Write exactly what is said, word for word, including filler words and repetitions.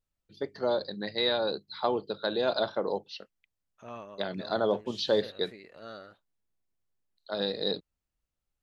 الفكرة إن هي تحاول تخليها آخر أوبشن. اه، اه، يعني لو أنا انت بكون مش شايف كده. في اه.